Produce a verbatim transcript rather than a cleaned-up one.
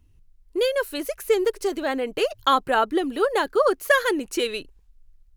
నేను ఫిజిక్స్ ఎందుకు చదివానంటే ఆ ప్రాబ్లంలు నాకు ఉత్సాహాన్నిచ్చేవి.